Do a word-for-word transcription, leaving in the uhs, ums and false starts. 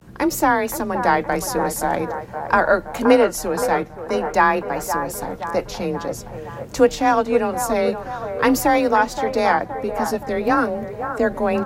I'm sorry someone died by suicide, or, or committed suicide. They died by suicide. That changes. To a child, you don't say, I'm sorry you lost your dad, because if they're young, they're going